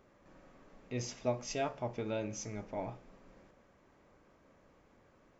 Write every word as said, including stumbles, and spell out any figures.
is Floxia popular in Singapore